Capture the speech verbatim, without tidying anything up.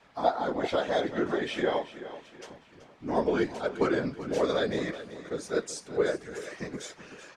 I, I wish I had a good ratio. Normally I put in more than I need because that's the way I do things.